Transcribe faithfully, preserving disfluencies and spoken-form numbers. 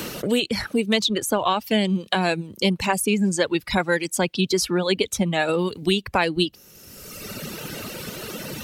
We, we've mentioned it so often um, in past seasons that we've covered. It's like you just really get to know week by week